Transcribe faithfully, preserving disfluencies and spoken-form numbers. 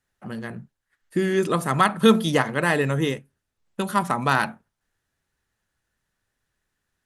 เหมือนกันคือเราสามารถเพิ่มกี่อย่างก็ได้เลยเนาะพี่เพิ่มข้าวสามบาท